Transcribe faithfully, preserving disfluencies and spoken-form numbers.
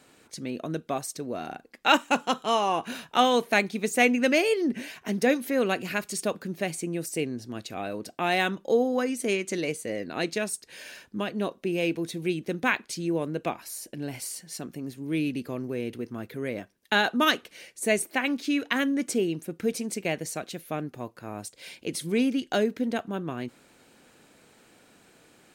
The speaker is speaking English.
to me on the bus to work. Oh, thank you for sending them in. And don't feel like you have to stop confessing your sins, my child. I am always here to listen. I just might not be able to read them back to you on the bus unless something's really gone weird with my career. Uh, Mike says, thank you and the team for putting together such a fun podcast. It's really opened up my mind